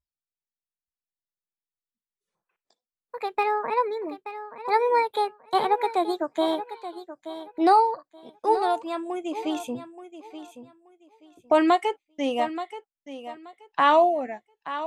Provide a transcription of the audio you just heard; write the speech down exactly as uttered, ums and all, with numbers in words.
Okey, pero es lo mismo. Es lo mismo de que es lo que te digo, que no, uno lo tenía muy difícil. Por más que tú digas, ahora